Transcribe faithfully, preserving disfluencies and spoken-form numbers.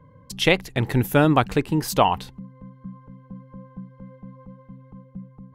It's checked and confirmed by clicking Start.